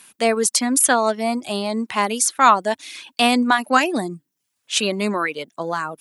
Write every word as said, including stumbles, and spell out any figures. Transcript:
There was Tim Sullivan and Patty's father and Mike Whalen, she enumerated aloud